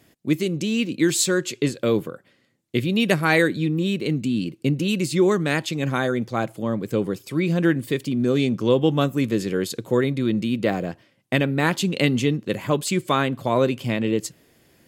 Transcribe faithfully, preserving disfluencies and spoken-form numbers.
With Indeed, your search is over. If you need to hire, you need Indeed. Indeed is your matching and hiring platform with over three hundred fifty million global monthly visitors, according to Indeed data, and a matching engine that helps you find quality candidates